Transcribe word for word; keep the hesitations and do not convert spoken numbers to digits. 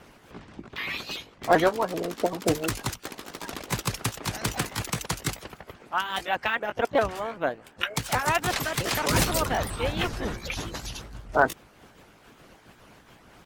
Olha, eu morri, interrompei. Ah, minha cara me atropelando, velho. Caralho, a cidade do cara vai tomar, velho. Que isso? Ah.